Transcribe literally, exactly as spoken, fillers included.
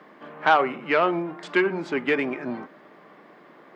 how young students are getting in